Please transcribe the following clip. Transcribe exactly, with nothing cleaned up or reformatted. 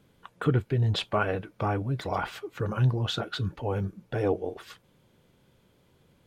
Could have been inspired by Wiglaf from Anglo-Saxon poem "Beowulf".